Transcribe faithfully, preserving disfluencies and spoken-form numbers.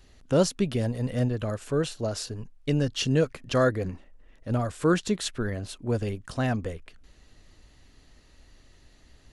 Thus began and ended our first lesson in the Chinook jargon and our first experience with a clam bake.